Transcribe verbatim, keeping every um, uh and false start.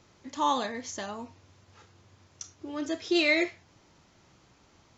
taller, so the ones up here